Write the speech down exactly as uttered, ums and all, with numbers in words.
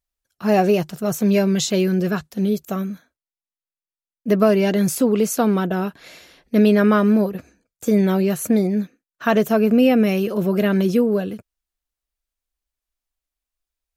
har jag vetat vad som gömmer sig under vattenytan. Det började en solig sommardag när mina mammor, Tina och Jasmin, hade tagit med mig och vår granne Joel